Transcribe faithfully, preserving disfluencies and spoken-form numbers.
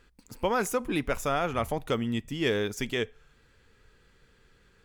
C'est pas mal ça pour les personnages, dans le fond, de Community. Euh, c'est que